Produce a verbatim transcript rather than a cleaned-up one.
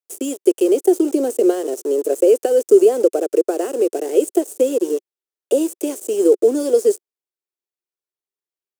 decirte que en estas últimas semanas, mientras he estado estudiando para prepararme para esta serie, este ha sido uno de los